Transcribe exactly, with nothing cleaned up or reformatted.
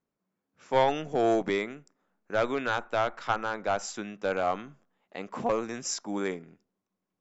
Fong Hoe Beng, Ragunathar Kanagasuntheram and Colin Schooling